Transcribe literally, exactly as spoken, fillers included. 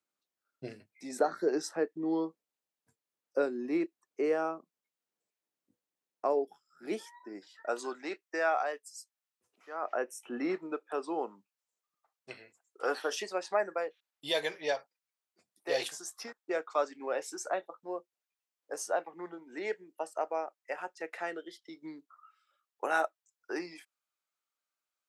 Mhm. Die Sache ist halt nur, äh, lebt er auch richtig? Also lebt er als, ja, als lebende Person? Mhm. Äh, verstehst du, was ich meine? Weil ja, ja. der ja, existiert ja quasi nur. Es ist einfach nur, es ist einfach nur ein Leben, was aber, er hat ja keine richtigen, oder ich,